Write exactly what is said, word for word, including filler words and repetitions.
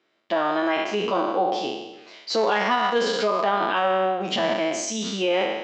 down and I click on OK. So I have this drop down arrow which I can see here